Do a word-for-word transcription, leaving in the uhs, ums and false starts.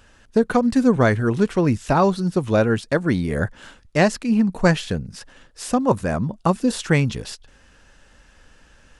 There come to the writer literally thousands of letters every year asking him questions, some of them of the strangest.